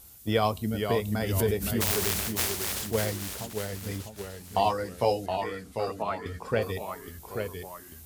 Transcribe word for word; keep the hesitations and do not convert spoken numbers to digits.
The argument the being made that if you where you constantly are involved in providing credit, credit.